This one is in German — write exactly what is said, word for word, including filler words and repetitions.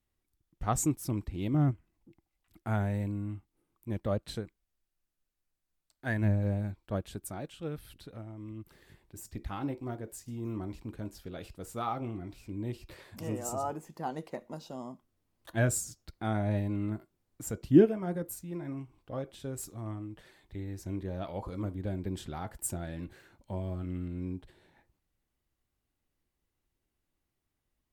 passend zum Thema ein, eine deutsche eine deutsche Zeitschrift, ähm, das Titanic-Magazin. Manchen können es vielleicht was sagen, manchen nicht. Also ja, ja ist, das Titanic kennt man schon. Es ist ein Satire-Magazin, ein deutsches, und die sind ja auch immer wieder in den Schlagzeilen. Und